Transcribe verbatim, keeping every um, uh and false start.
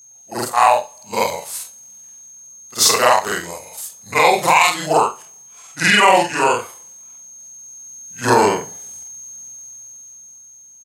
without love. This agape love. No godly work. Do you know your, your